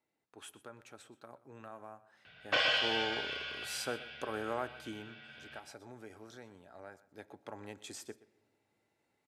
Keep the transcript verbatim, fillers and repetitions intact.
Postupem času ta únava jako se projevila tím, říká se tomu vyhoření, ale jako pro mě čistě